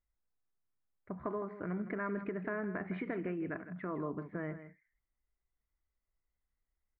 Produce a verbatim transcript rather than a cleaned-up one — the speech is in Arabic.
طب خلاص انا ممكن اعمل كده فعلا بقى في الشتاء الجاي بقى ان شاء الله. بس